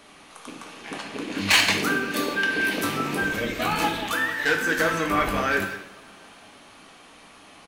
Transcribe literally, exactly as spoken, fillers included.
Jetzt ganz normal verhalten.